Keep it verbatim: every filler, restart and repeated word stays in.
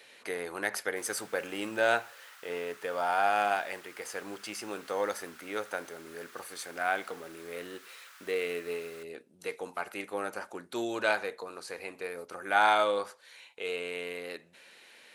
que es una experiencia súper linda, eh, te va a enriquecer muchísimo en todos los sentidos, tanto a nivel profesional como a nivel de, de, de compartir con otras culturas, de conocer gente de otros lados, eh,